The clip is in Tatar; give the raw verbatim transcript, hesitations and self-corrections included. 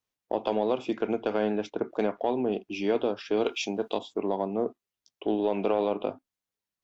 Атамалар фикерне тәгаенләштереп кенә калмый, җыя да, шигырь эчендә тасвирлаганны тулыландыралар да.